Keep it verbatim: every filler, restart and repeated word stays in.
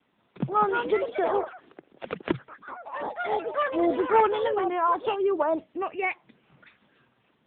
Run, just go. We'll be going in a minute, I'll tell you when. Not yet.